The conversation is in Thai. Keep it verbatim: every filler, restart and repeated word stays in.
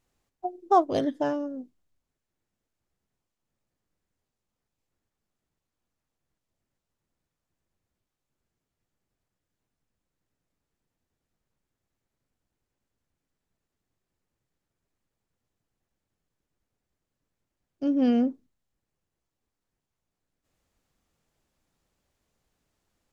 ขอบคุณค่ะอือหือ